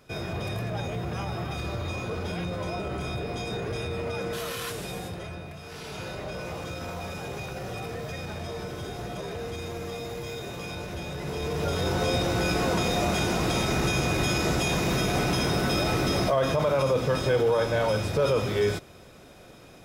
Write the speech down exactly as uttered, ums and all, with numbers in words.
All right, coming out of the turntable right now, instead of the A C